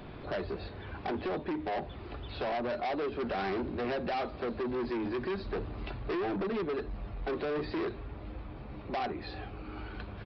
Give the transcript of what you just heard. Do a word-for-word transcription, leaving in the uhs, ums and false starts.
crisis. Until people saw that others were dying, they had doubts that the disease existed. They won't believe it until they see it. Bodies.